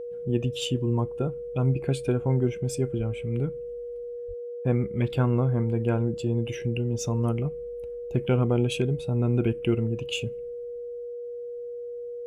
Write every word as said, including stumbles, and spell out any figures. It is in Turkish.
yedi kişiyi bulmakta. Ben birkaç telefon görüşmesi yapacağım şimdi. Hem mekanla hem de geleceğini düşündüğüm insanlarla. Tekrar haberleşelim. Senden de bekliyorum yedi kişi.